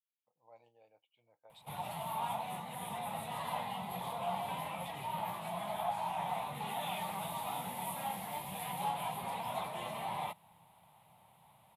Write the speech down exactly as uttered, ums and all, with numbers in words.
Vanilyayla tütünle karşılaştırdım.